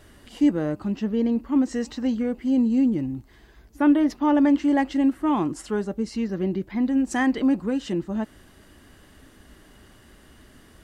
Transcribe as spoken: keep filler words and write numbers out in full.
Cuba contravening promises to the European Union. Sunday's parliamentary election in France throws up issues of independence and immigration for her